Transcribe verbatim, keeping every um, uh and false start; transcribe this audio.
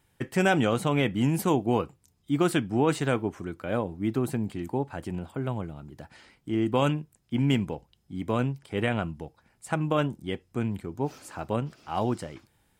베트남 여성의 민속옷, 이것을 무엇이라고 부를까요? 윗옷은 길고 바지는 헐렁헐렁합니다. 일 번 인민복, 이 번 개량한복, 삼 번 예쁜 교복, 사 번 아오자이.